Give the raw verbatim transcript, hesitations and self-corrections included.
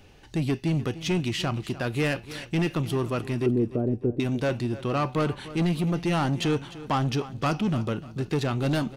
ते यतीम बच्चें गी शामल कीता गया है। इनें कमजोर वर्गें दे मेदवारें प्रति हमदर्दी दे तौरा पर इनेंगी मतेहान च पंज बाद्धू नंबर दित्ते जाङन।